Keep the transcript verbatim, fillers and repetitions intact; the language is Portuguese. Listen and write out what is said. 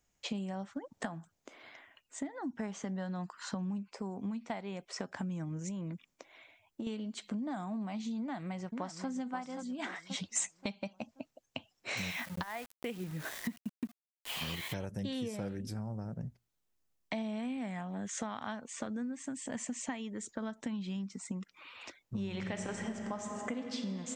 Cheguei, ela falou, então, você não percebeu não que eu sou muito, muita areia pro seu caminhãozinho? E ele, tipo, não, imagina, mas eu não, posso mas fazer eu posso várias fazer viagens. Ai, que terrível. O cara tem que e, saber desenrolar, né? É, ela só, só dando essas, essas saídas pela tangente, assim. E hum. ele com essas respostas cretinas.